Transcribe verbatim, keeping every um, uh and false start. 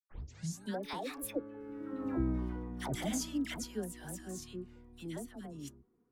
の開発。新しい価値を創造し、皆様に